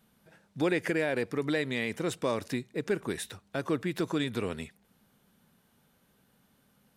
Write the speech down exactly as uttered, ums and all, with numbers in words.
Vuole creare problemi ai trasporti e per questo ha colpito con i droni.